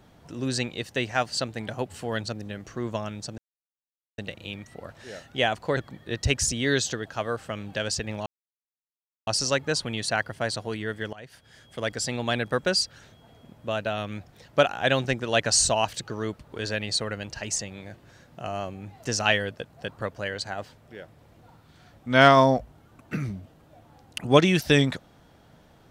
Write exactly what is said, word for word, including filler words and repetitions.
losing if they have something to hope for and something to improve on and something to aim for. Yeah, yeah of course, it takes years to recover from devastating losses. losses like this when you sacrifice a whole year of your life for like a single-minded purpose. But um, but I don't think that like a soft group is any sort of enticing um, desire that, that pro players have. Yeah. Now, what do you think